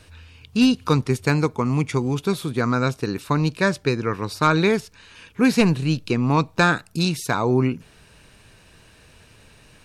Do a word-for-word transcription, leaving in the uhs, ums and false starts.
Y contestando con mucho gusto sus llamadas telefónicas, Pedro Rosales, Luis Enrique Mota y Saúl